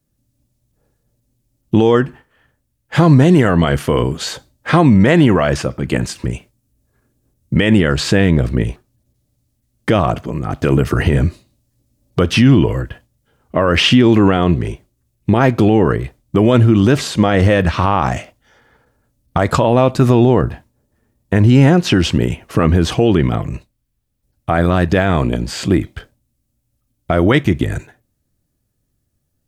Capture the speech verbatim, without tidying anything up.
Lord, how many are my foes? How many rise up against me? Many are saying of me, God will not deliver him. But you, Lord, are a shield around me, my glory, the one who lifts my head high. I call out to the Lord, and he answers me from his holy mountain. I lie down and sleep. I wake again,